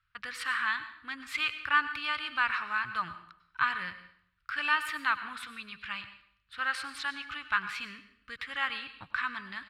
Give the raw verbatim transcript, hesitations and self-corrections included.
हादोरसाहा मोनसे क्रान्तियारि बारहावा दं आरो खोला सोनाब मौसुमिनिफ्राय सरासनस्रानिख्रुइ बांसिन बोथोरारि अखा मोननो